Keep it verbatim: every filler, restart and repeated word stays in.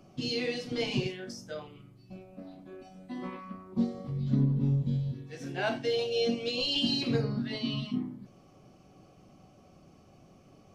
Ears made of stone. There's nothing in me moving.